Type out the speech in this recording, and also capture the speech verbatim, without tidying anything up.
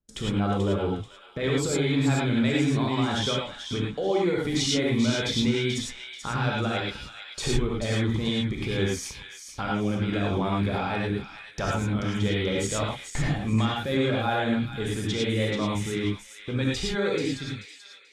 to another level. They also even have an amazing online shop with all your officiating merch needs. I have like two of everything because I don't want to be that one guy that doesn't own J D A stuff. My favorite item is the J D A long sleeve. The material is